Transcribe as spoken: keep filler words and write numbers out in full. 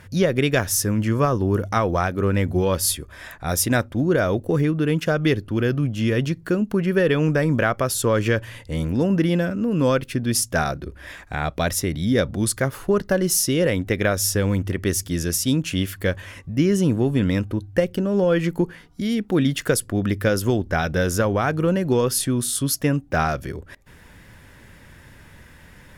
e agregação de valor ao agronegócio. A assinatura ocorreu durante a abertura do Dia de Campo de Verão da Embrapa Soja, em Londrina, no norte do estado. A parceria busca fortalecer a integração entre pesquisa científica, desenvolvimento tecnológico e políticas públicas voltadas ao agronegócio sustentável.